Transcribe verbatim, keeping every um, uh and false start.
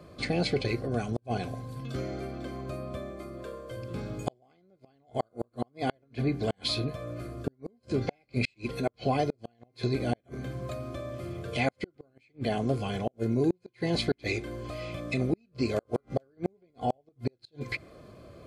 transfer tape around the vinyl. Align the vinyl artwork on the item to be blasted, remove the backing sheet and apply the vinyl to the item. After burnishing down the vinyl, remove the transfer tape and weed the artwork by removing all the bits and pieces.